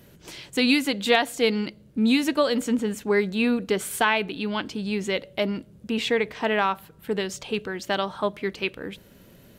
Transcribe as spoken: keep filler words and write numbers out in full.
So use it just in musical instances where you decide that you want to use it, and be sure to cut it off for those tapers. That'll help your tapers.